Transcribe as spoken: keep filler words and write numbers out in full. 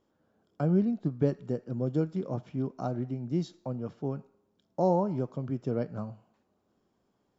I'm willing to bet that a majority of you are reading this on your phone or your computer right now